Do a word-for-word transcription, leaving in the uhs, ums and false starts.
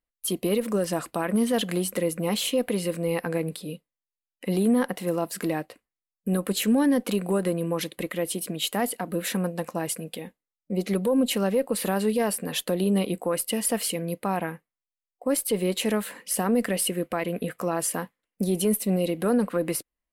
Теперь в глазах парня зажглись дразнящие призывные огоньки. Лина отвела взгляд. Но почему она три года не может прекратить мечтать о бывшем однокласснике? Ведь любому человеку сразу ясно, что Лина и Костя совсем не пара. Костя Вечеров – самый красивый парень их класса, единственный ребенок в обеспечении.